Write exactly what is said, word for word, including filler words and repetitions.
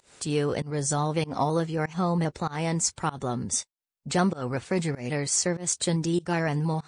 you in resolving all of your home appliance problems. Jumbo Refrigerators service Chandigarh and Mohali.